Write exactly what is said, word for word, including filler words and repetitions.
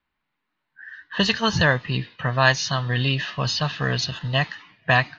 Physical therapy provides some relief for sufferers of neck, back,